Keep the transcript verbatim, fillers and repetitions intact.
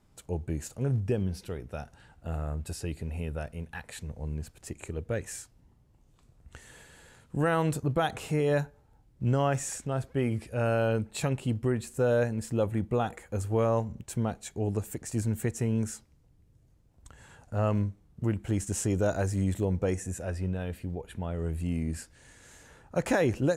or boost. I'm going to demonstrate that um, just so you can hear that in action on this particular bass. Round the back here, nice, nice big uh, chunky bridge there, and it's lovely black as well to match all the fixtures and fittings. Um, really pleased to see that, as usual on basses, as you know if you watch my reviews. Okay, let's